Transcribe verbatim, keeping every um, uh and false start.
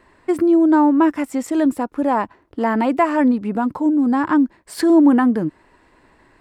कलेजनि उनाव माखासे सोलोंसाफोरा लानाय दाहारनि बिबांखौ नुना आं सोमोनांदों।